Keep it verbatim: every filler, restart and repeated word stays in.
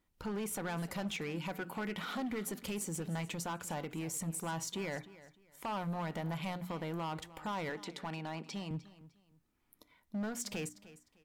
Police around the country have recorded hundreds of cases of nitrous oxide abuse since last year, far more than the handful they logged prior to twenty nineteen. Most cases